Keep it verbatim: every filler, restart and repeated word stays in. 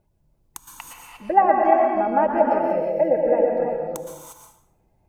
Blaade mama ɖe eve ele bla etɔ̃.